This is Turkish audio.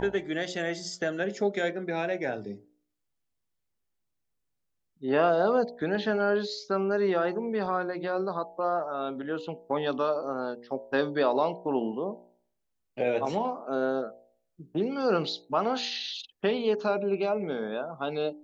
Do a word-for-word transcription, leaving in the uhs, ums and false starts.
de güneş enerji sistemleri çok yaygın bir hale geldi. Ya evet, güneş enerji sistemleri yaygın bir hale geldi. Hatta e, biliyorsun Konya'da e, çok dev bir alan kuruldu. Evet. Ama e, bilmiyorum, bana şey yeterli gelmiyor ya. Hani